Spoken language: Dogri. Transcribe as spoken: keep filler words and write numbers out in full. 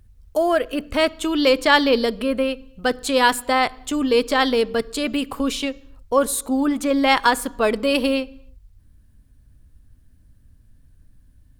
होर इत्थै झूले झाले लग्गे दे बच्चे आस्तै झूले झाले बच्चे बी खुश होर स्कूल जेल्लै अस पढ़दे हे